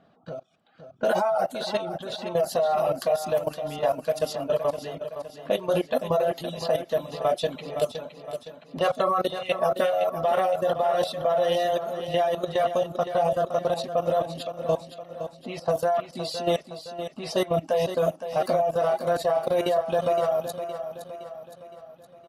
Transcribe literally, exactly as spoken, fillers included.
तर हा अतिशय इंटरेस्टिंग असा अंक असल्यामुळे मी अंकाच्या संदर्भामध्ये काही मराठी मराठी साहित्यामध्ये वाचन केलं. ज्याप्रमाणे आता बारा हजार बाराशे बारा या ऐवजी आपण पंधरा हजार पंधराशे पंधरा म्हणू शकतो, तीस हजार तीसशे तीसही म्हणता येतं, अकरा हजार अकराशे अकरा ही आपल्याला